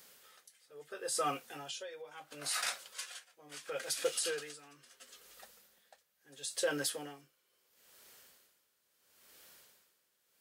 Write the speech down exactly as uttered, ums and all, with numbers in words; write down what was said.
So we'll put this on and I'll show you what happens when we put, let's put two of these on and just turn this one on.